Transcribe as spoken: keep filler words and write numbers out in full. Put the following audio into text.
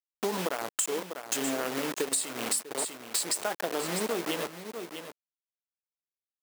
un braccio, un braccio generalmente il sinistro, sinistro, si stacca dal muro e viene, muro e viene